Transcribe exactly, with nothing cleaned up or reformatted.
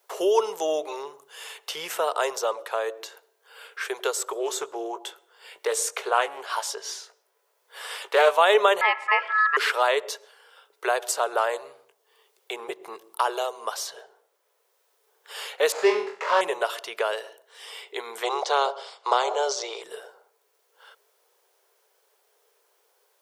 Hohen Wogen, tiefer Einsamkeit schwimmt das große Boot des kleinen Hasses. Derweil mein Herz schreit, bleibt's allein inmitten aller Masse. Es singt keine Nachtigall im Winter meiner Seele.